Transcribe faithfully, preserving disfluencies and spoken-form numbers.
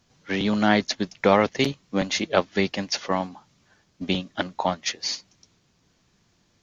Reunites with Dorothy when she awakens from being unconscious.